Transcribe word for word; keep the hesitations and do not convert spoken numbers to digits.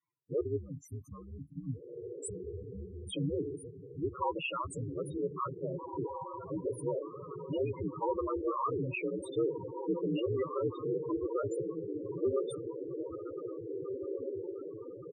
What do you think, Tony? To me, you call the shots and let's do a podcast too. And guess what? Now you can call them on your auto insurance too. You can name your price for the progressive.